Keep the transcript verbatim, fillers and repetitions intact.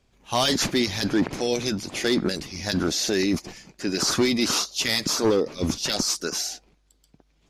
Hodgby had reported the treatment he had received to the Swedish Chancellor of Justice.